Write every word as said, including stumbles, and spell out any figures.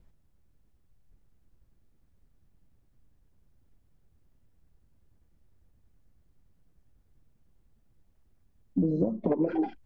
بالظبط والله.